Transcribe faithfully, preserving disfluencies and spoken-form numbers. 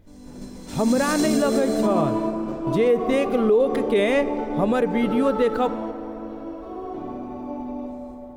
हमरा नहीं लगे छल जे एतेक लोक के हमर वीडियो देखब